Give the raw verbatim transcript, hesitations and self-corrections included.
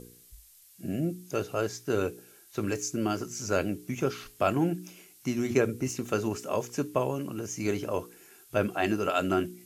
Das heißt, äh, zum letzten Mal sozusagen Bücherspannung, die du hier ein bisschen versuchst aufzubauen und das sicherlich auch beim einen oder anderen